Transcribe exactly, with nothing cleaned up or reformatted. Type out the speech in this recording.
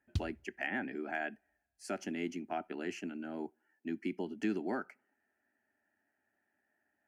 like Japan, who had such an aging population and no new people to do the work.